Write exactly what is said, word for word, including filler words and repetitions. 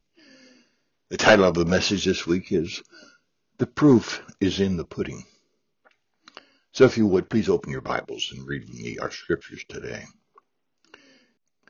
The title of the message this week is The Proof is in the Pudding. So if you would, please open your Bibles and read with me our scriptures today.